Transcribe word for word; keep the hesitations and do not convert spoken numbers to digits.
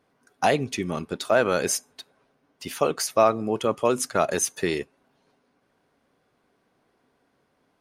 Eigentümer und Betreiber ist die Volkswagen Motor Polska S P